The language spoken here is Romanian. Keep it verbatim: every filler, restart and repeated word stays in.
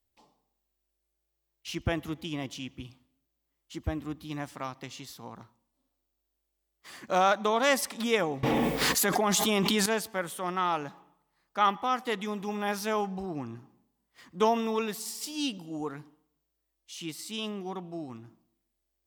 Și pentru tine, Cipi, și pentru tine, frate și soră. Doresc eu să conștientizez personal că am parte de un Dumnezeu bun, Domnul sigur și singur bun,